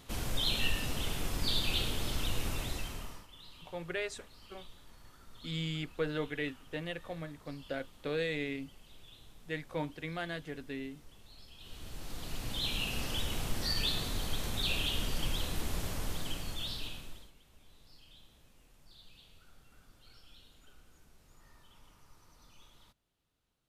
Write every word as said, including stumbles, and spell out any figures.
Congreso y pues logré tener como el contacto de del country manager de